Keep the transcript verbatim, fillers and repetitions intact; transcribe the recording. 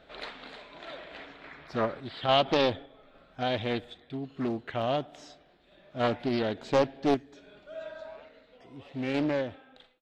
So, ich habe, I have two blue cards. Uh, do you accept it? Ich nehme